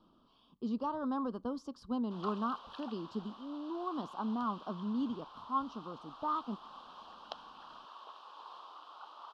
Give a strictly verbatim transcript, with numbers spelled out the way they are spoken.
is you got to remember that those six women were not privy to the enormous amount of media controversy back and